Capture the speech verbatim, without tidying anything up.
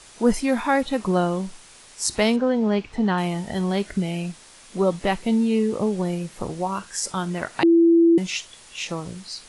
With your heart aglow, spangling Lake Tenaya and Lake May will beckon you away for walks on their ice-finished shores.